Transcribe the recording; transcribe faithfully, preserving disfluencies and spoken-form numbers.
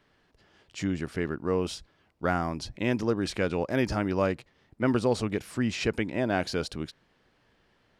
Choose your favorite roasts, rounds, and delivery schedule anytime you like. Members also get free shipping and access to ex-